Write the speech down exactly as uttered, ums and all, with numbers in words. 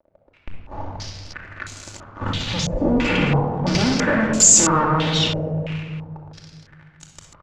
Все.